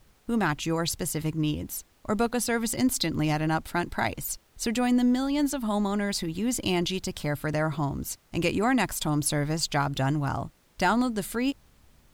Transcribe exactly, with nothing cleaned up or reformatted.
who match your specific needs, or book a service instantly at an upfront price. So join the millions of homeowners who use Angie to care for their homes and get your next home service job done well. Download the free